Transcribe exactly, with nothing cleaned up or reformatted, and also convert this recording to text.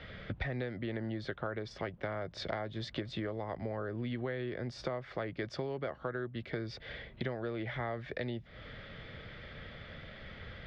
independent, being a music artist like that uh, just gives you a lot more leeway and stuff. Like, it's a little bit harder because you don't really have any